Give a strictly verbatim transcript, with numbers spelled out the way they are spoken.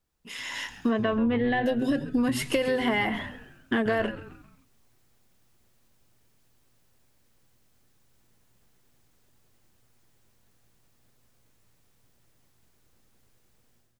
मतलब मतलब मिलना तो बहुत मुश्किल है। अगर हाँ।